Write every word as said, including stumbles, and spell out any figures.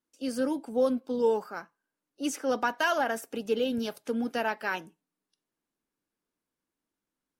из рук вон плохо, и схлопотала распределение в тму таракань.